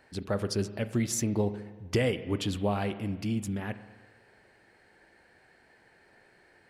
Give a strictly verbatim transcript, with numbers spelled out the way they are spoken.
and preferences every single day, which is why Indeed's match